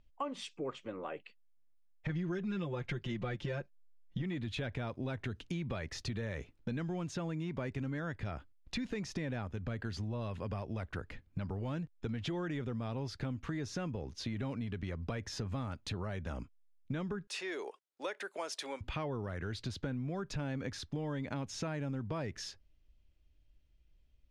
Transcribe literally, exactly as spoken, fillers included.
unsportsmanlike. Have you ridden an electric e-bike yet? You need to check out Lectric E-Bikes today, the number one selling e-bike in America. Two things stand out that bikers love about Lectric. Number one, the majority of their models come pre-assembled, so you don't need to be a bike savant to ride them. Number two, Lectric wants to empower riders to spend more time exploring outside on their bikes.